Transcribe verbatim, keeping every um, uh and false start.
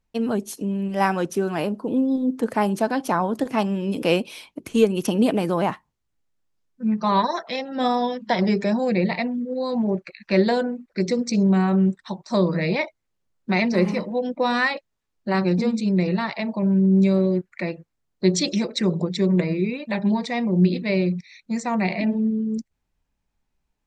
Em ở ch- làm ở trường là em cũng thực hành cho các cháu thực hành những cái thiền cái chánh niệm này rồi à? Ừ, có em ờ, tại vì cái hồi đấy là em mua một cái, cái lơn cái chương trình mà học thở đấy ấy, mà em giới thiệu À, hôm qua ấy, là cái ừ. chương trình đấy là em còn nhờ cái cái chị hiệu trưởng của trường đấy đặt mua cho em ở Mỹ về, nhưng sau này Ừ. em